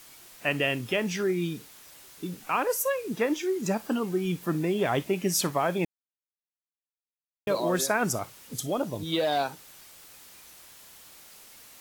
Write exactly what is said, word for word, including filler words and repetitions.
And then Gendry, honestly, Gendry definitely, for me, I think is surviving. Or Sansa. It's one of them. Yeah.